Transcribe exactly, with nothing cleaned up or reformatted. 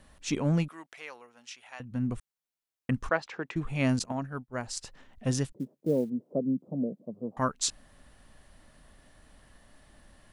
She only grew paler than she had been before, and pressed her two hands on her breast as if to still the sudden tumult of her heart.